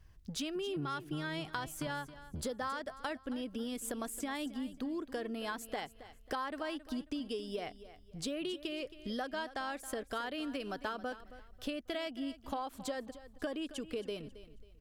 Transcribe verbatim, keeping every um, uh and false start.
जिमीं माफियाएं आसेआ जैदाद हड़पने दियें समस्याएं गी दूर करने आस्तै कारवाई कीती गेई ऐ, जेह्ड़ी के लगातार सरकारें दे मताबक खेतरै गी खौफजद करी चुके दे न।